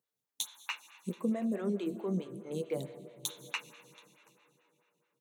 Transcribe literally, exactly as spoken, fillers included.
ikumi emirundi ikumi n'igana